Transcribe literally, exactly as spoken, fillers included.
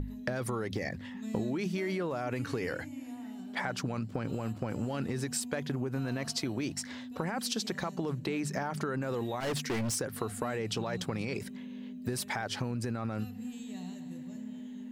ever again. We hear you loud and clear. Patch one point one point one is expected within the next two weeks, perhaps just a couple of days after another live stream set for Friday, July twenty-eighth. This patch hones in on a